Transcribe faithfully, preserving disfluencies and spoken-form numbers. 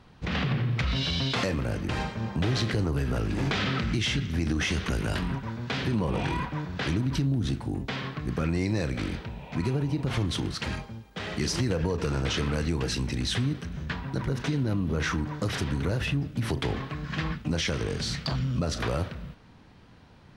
М-радио. Музыка новой волны. Ищет ведущих программ. Вы молоды. Вы любите музыку. Вы полны энергии. Вы говорите по-французски. Если работа на нашем радио вас интересует, направьте нам вашу автобиографию и фото. Наш адрес: Москва,